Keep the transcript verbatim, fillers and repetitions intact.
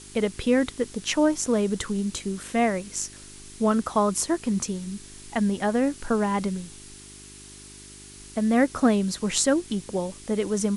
it appeared that the choice lay between two fairies, one called Serpentine and the other Paradine. And their claims were so equal that it was impossible